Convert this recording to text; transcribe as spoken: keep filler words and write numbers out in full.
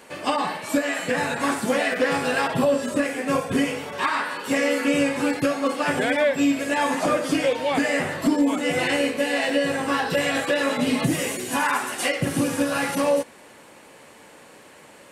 Uh, sat down and I swear down that I posted taking no pic. I came in with them was like I'm leaving out with your chick. Damn cool nigga, ain't mad at him. I laughed at him, he picked. I ate the pussy like gold.